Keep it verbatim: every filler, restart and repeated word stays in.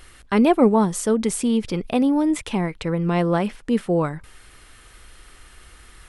I never was so deceived in anyone's character in my life before.